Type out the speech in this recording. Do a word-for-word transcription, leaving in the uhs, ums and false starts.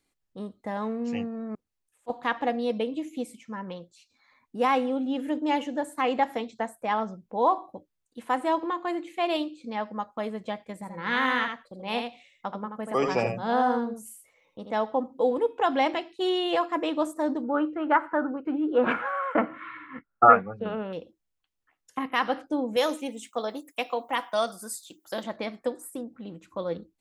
Então, Sim. focar para mim é bem difícil ultimamente. E aí o livro me ajuda a sair da frente das telas um pouco e fazer alguma coisa diferente, né? Alguma coisa de artesanato, né? Alguma coisa pois com é. as mãos. Então, o único problema é que eu acabei gostando muito e gastando muito dinheiro. Ah, porque acaba que tu vê os livros de colorir, tu quer comprar todos os tipos. Eu já tenho tão cinco livros de colorir.